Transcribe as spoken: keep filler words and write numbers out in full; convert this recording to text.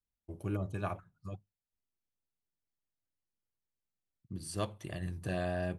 وكل ما تلعب. بالظبط، يعني انت